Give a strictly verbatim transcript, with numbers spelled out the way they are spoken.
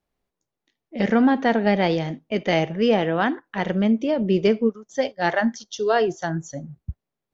Erromatar garaian eta Erdi Aroan Armentia bidegurutze garrantzitsua izan zen.